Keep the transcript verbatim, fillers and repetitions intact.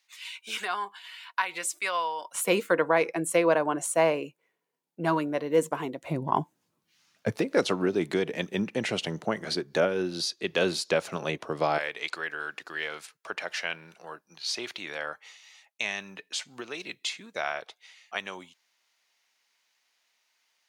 You know, I just feel safer to write and say what I want to say, knowing that it is behind a paywall. I think that's a really good and in- interesting point, because it does it does definitely provide a greater degree of protection or safety there. And related to that, I know